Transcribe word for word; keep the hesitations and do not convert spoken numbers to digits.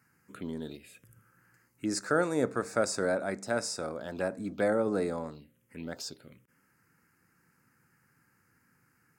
communities. He is currently a professor at ITESO and at Ibero León in Mexico.